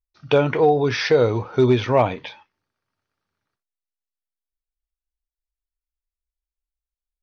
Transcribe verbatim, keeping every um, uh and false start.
don't always show who is right.